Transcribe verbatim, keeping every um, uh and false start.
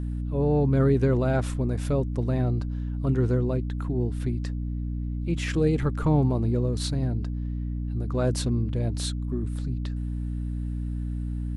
Oh, merry their laugh when they felt the land under their light, cool feet. Each laid her comb on the yellow sand, and the gladsome dance grew fleet.